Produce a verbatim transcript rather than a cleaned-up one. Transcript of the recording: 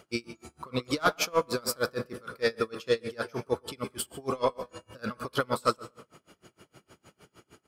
con il ghiaccio bisogna stare attenti perché dove c'è il ghiaccio un pochino più scuro eh, non potremo saltare